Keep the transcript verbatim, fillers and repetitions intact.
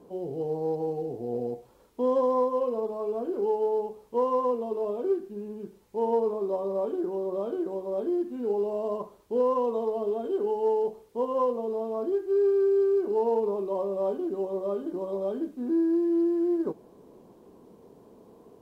oh, oh, la la la yo, oh la la iti, oh la la la yo, la yo la iti, oh la, oh la la la yo, oh la la la iti, oh la la la yo, la yo la iti.